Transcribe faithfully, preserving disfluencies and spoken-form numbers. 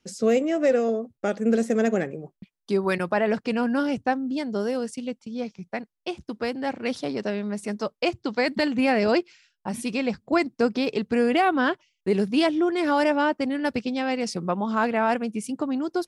sueño, pero partiendo la semana con ánimo. Qué bueno, para los que no nos están viendo, debo decirles, chiquillas, que están estupendas, regia, yo también me siento estupenda el día de hoy, así que les cuento que el programa de los días lunes ahora va a tener una pequeña variación. Vamos a grabar veinticinco minutos